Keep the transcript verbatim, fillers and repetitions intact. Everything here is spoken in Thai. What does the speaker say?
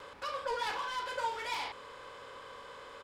ก็มึงดูแลพ่อแม่ก็ดูไปดิ